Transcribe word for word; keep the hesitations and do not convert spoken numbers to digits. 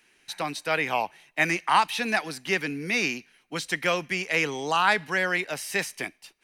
on study hall, and the option that was given me was to go be a library assistant.